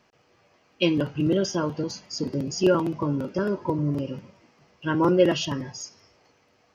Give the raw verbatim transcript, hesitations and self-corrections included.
En los primeros autos se venció a un connotado comunero, Ramón de las Llanas.